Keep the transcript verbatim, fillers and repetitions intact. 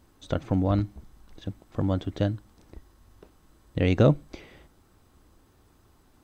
start from one, so from one to ten. There you go.